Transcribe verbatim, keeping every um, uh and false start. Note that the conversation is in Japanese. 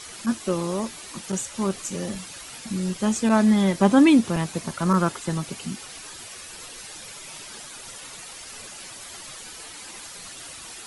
あと、あとスポーツ。うん、私はね、バドミントンやってたかな、学生の時に。